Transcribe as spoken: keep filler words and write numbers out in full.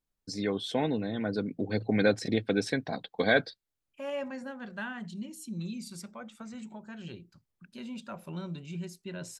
ao sono, né? Mas o recomendado seria fazer sentado, correto? É, mas na verdade, nesse início, você pode fazer de qualquer jeito, porque a gente está falando de respiração.